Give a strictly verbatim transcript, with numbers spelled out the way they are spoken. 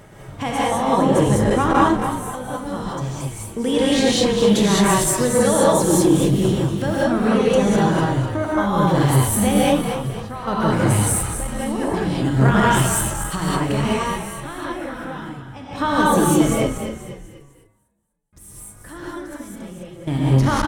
has always been the province of politics. Leadership contrasts results we feel. Vote Maria Delgado for all of us. They progress, but more than price, higher gas, higher crime, and policies.